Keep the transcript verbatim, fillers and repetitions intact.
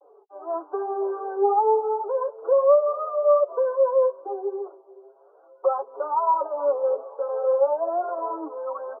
But darling,